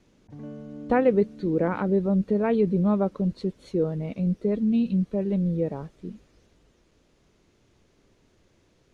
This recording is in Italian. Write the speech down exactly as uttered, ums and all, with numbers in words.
Tale vettura aveva un telaio di nuova concezione e interni in pelle migliorati.